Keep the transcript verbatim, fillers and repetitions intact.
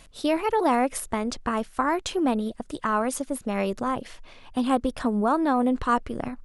Here had Alaric spent by far too many of the hours of his married life, and had become well known and popular.